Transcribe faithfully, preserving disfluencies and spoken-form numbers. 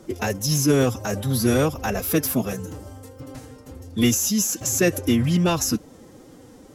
à dix heures à douze heures à la fête foraine. Les six, sept et huit mars